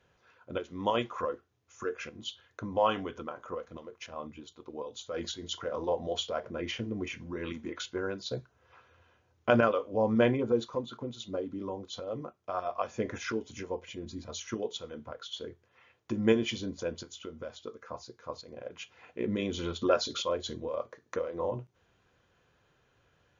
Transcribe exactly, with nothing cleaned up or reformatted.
And those micro frictions, combined with the macroeconomic challenges that the world's facing, to create a lot more stagnation than we should really be experiencing. And now, look, while many of those consequences may be long-term, uh, I think a shortage of opportunities has short-term impacts too. Diminishes incentives to invest at the cutting edge. It means there's less exciting work going on.